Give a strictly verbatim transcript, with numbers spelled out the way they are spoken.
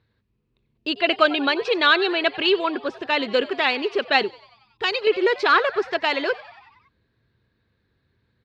ఇక్కడ కొన్ని మంచి నాణ్యమైన ప్రీ ఓన్డ్ పుస్తకాలు దొరుకుతాయని చెప్పారు, కానీ వీటిలో చాలా పుస్తకాలలో